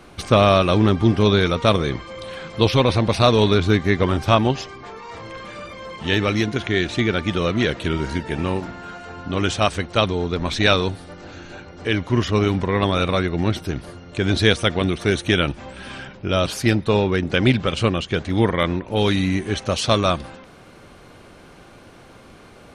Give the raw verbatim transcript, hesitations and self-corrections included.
Hasta la una en punto de la tarde. Dos horas han pasado desde que comenzamos y hay valientes que siguen aquí todavía. Quiero decir que no, no les ha afectado demasiado el curso de un programa de radio como este. Quédense hasta cuando ustedes quieran. Las ciento veinte mil personas que atiburran hoy esta sala